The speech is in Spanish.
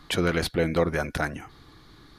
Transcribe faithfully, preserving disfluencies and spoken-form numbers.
del esplendor de antaño.